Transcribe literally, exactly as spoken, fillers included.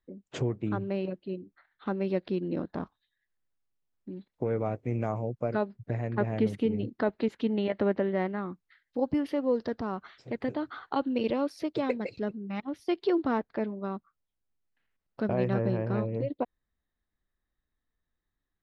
छोटी। हमें यकीन हमें यकीन नहीं होता। हम्म, कोई बात नहीं, ना हो पर कब बहन कब बहन किसकी होती है। नी- कब किसकी नीयत बदल जाए ना। वो भी उसे बोलता था, कहता था अब मेरा उससे क्या मतलब, मैं उससे क्यों बात करूंगा। हाय कमीना हाय कहीं हाय का हाय। फिर।